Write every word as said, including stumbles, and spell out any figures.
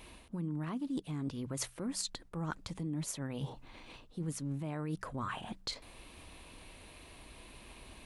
When Raggedy Andy was first brought to the nursery, he was very quiet.